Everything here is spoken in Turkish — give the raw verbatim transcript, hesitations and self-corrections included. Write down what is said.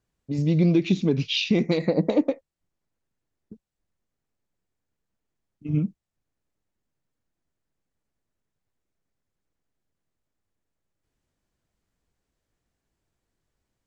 Biz bir günde küsmedik. Hı hı.